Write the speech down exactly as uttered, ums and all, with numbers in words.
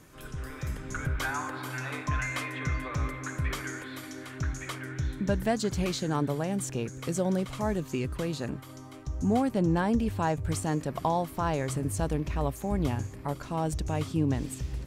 But vegetation on the landscape is only part of the equation. More than ninety-five percent of all fires in Southern California are caused by humans.